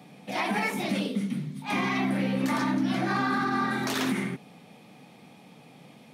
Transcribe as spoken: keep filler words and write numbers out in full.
Diversity. Everyone belongs.